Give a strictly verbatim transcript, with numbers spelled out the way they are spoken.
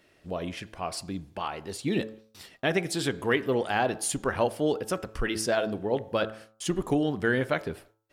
why you should possibly buy this unit. And I think it's just a great little ad. It's super helpful. It's not the prettiest ad in the world, but super cool and very effective.